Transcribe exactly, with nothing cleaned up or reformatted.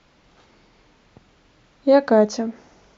я катя